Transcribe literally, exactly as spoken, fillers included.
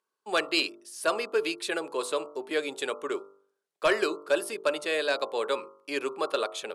వంటి సమీప వీక్షణం కోసం ఉపయోగించినప్పుడు కళ్ళు కలిసి పనిచేయలేకపోవడం ఈ రుగ్మత లక్షణం.